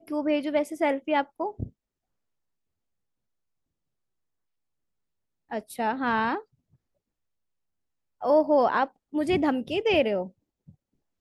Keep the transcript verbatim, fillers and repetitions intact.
क्यों भेजू वैसे सेल्फी आपको? अच्छा हाँ। ओहो, आप मुझे धमकी दे रहे हो?